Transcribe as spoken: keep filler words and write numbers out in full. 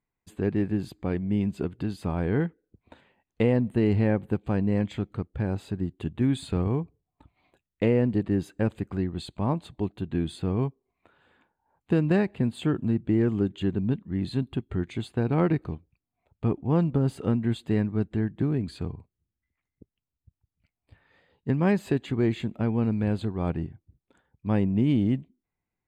that it is by means of desire, and they have the financial capacity to do so, and it is ethically responsible to do so, then that can certainly be a legitimate reason to purchase that article. But one must understand what they're doing so. In my situation, I want a Maserati. My need